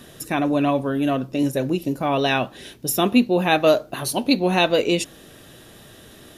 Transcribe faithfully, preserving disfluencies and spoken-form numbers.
Just kind of went over, you know, the things that we can call out. But some people have a, some people have a issue